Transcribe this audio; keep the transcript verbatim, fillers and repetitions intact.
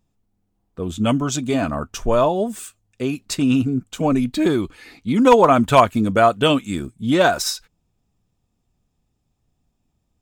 Those numbers again are twelve, eighteen, twenty-two. You know what I'm talking about, don't you? Yes.